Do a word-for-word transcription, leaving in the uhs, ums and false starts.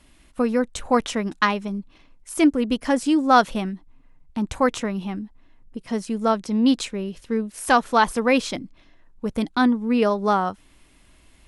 For you're torturing Ivan simply because you love him, and torturing him because you love Dmitri through self-laceration with an unreal love.